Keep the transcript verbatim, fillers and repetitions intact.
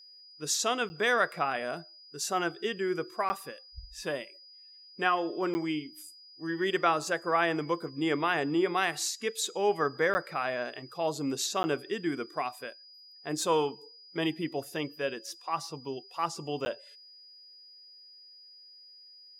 the son of Berechiah, the son of Iddo the prophet, saying. Now, when we, we read about Zechariah in the book of Nehemiah, Nehemiah skips over Berechiah and calls him the son of Iddo the prophet. And so many people think that it's possible, possible that